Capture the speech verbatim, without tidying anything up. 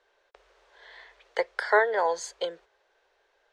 The kernels in